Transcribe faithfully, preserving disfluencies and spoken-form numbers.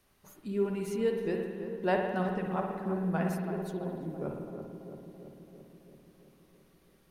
Ionisiert wird, bleibt nach dem Abkühlen meist Ozon über.